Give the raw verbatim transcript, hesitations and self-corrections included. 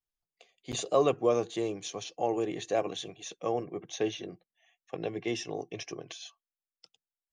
His elder brother James was already establishing his own reputation for navigational instruments.